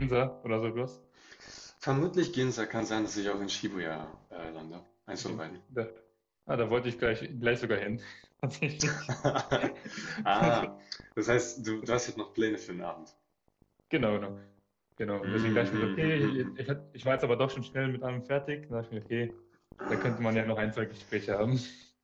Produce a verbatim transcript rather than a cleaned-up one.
oder sowas. Vermutlich Ginza, kann sein, dass ich auch in Shibuya äh, lande. Eins von beiden. Da, ah, da wollte ich gleich, gleich sogar hin. Ah, das heißt, du, du hast jetzt noch Pläne für den Abend. Genau, genau. Genau. Deswegen dachte ich mir, okay, ich, ich, ich war jetzt aber doch schon schnell mit allem fertig. Da dachte ich mir, okay, da könnte man ja noch ein, zwei Gespräche haben.